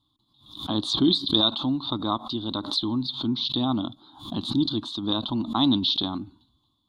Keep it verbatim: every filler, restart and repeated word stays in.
Als Höchstwertung vergab die Redaktion fünf Sterne, als niedrigste Wertung einen Stern.